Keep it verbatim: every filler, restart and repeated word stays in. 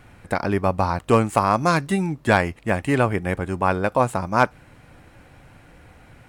จากอาลีบาบาจนสามารถยิ่งใหญ่อย่างที่เราเห็นในปัจจุบันแล้วก็สามารถ